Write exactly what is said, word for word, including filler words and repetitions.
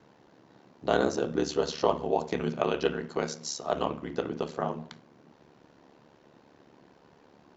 Diners at Bliss Restaurant who walk in with allergen requests are not greeted with a frown.